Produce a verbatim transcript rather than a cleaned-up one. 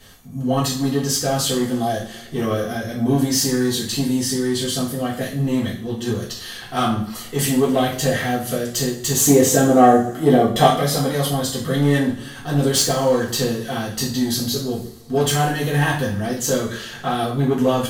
wanted me to discuss, or even like, you know, a, a movie series or T V series or something like that, name it, we'll do it. Um, if you would like to have uh, to, to see a seminar, you know, taught by somebody else, want us to bring in another scholar to uh, to do some, we'll we'll try to make it happen, right? So uh, we would love